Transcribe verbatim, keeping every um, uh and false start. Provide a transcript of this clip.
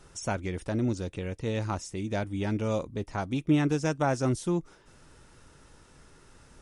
سرگرفتن مذاکرات هسته‌ای در وین را به تعویق می‌اندازد و از آن سو